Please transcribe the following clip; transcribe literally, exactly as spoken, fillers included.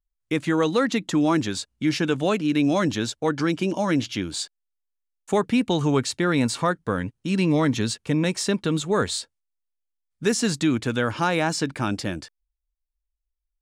If you're allergic to oranges, you should avoid eating oranges or drinking orange juice. For people who experience heartburn, eating oranges can make symptoms worse. This is due to their high acid content.